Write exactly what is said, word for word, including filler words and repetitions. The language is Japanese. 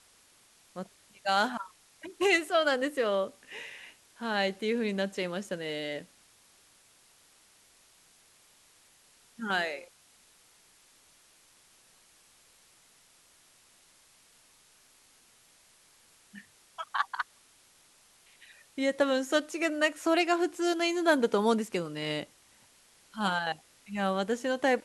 私が、はい。そうなんですよ。はい。っていう風になっちゃいましたね。はい。いや、多分そっちがなんかそれが普通の犬なんだと思うんですけどね。はい。いや、私のタイプ